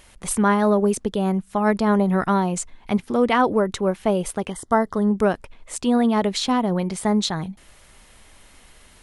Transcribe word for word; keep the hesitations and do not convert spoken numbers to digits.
The smile always began far down in her eyes and flowed outward to her face like a sparkling brook stealing out of shadow into sunshine.